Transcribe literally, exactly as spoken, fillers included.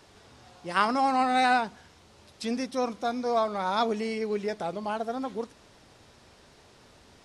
ಯಾವನೋ ಚಿಂದಿ ಚೋರ್ ತಂದು ಅವನು ಆ ಹುಲಿ ಹುಲಿ ಅಂತ ಅದು ಮಾಡಿದ್ರೆ ಗುರ್ತು